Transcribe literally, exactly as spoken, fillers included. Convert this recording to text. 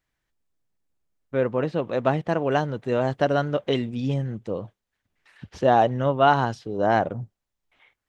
Pero por eso eh, vas a estar volando, te vas a estar dando el viento. O sea, no vas a sudar.